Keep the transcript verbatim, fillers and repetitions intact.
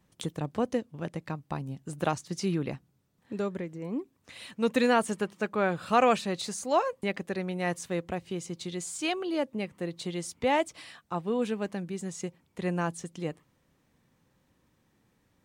лет работы в этой компании. Здравствуйте, Юля. Добрый день. Ну, тринадцать — это такое хорошее число. Некоторые меняют свои профессии через семь лет, некоторые через пять, а вы уже в этом бизнесе тринадцать лет.